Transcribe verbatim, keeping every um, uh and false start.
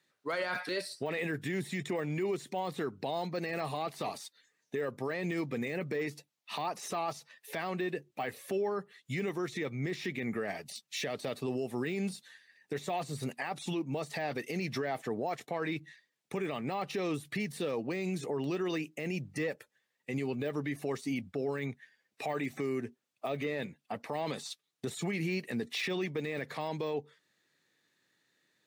Right after this, want to introduce you to our newest sponsor, Bomb Banana Hot Sauce. They are a brand new banana-based hot sauce founded by four University of Michigan grads. Shouts out to the Wolverines. Their sauce is an absolute must-have at any draft or watch party. Put it on nachos, pizza, wings, or literally any dip, and you will never be forced to eat boring party food again. I promise. The sweet heat and the chili banana combo